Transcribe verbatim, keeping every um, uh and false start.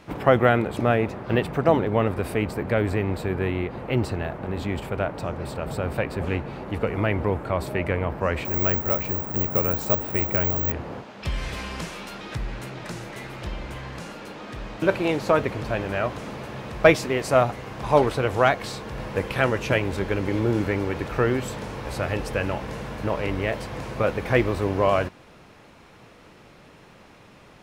program that's made, and it's predominantly one of the feeds that goes into the internet and is used for that type of stuff. So effectively you've got your main broadcast feed going operation and main production, and you've got a sub feed going on here. Looking inside the container now, basically it's a whole set of racks. The camera chains are going to be moving with the cruise, so hence they're not, not in yet, but the cables will ride.